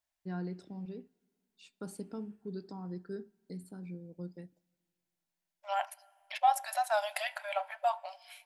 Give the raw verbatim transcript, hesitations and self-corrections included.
et à l'étranger. Je passais pas beaucoup de temps avec eux et ça, je regrette. Ouais. Je pense que ça, c'est un regret que la plupart ont.